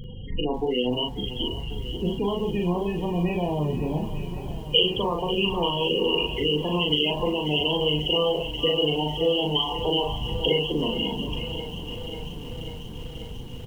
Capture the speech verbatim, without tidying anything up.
que no pudieron asistir. ¿Esto va a continuar de esa manera, doctora? Esto va a continuar de esa manera, por lo menos dentro de lo que hemos programado como tres semanas.